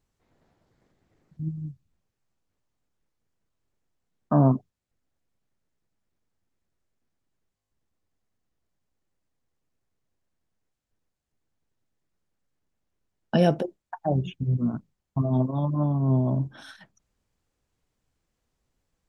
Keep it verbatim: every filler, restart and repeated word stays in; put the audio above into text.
嗯嗯哎呀，被带去了。哦，